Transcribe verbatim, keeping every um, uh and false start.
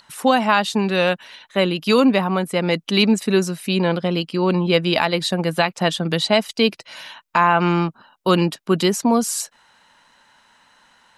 vorherrschende Religion. Wir haben uns ja mit Lebensphilosophien und Religionen hier, wie Alex schon gesagt hat, schon beschäftigt. Ähm, und Buddhismus